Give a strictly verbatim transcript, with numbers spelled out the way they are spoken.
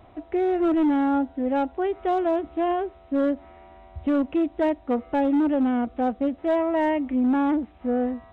Que Maranatha, appuie-toi la chasse, Chouki ta copaille Maranatha, fait faire la grimace.